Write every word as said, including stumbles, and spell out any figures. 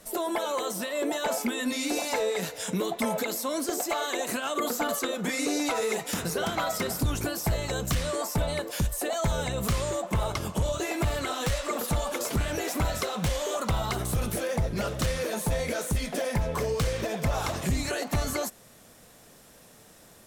Sto mala zemlja sme nije, no tu kad sunce sjaje hrabro srce bije. Za nas je slušne svega cijelo svijet, cijela Evropa. Odi me na evropsko, spremni smo za borba. Srce na teren, svega site, ko ene dva. Igrajte za